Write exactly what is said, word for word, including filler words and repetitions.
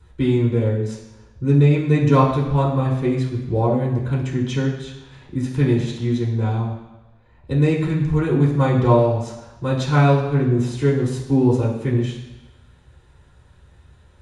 being theirs. The name they dropped upon my face with water in the country church is finished using now. And they could put it with my dolls, my childhood in the string of spools I've finished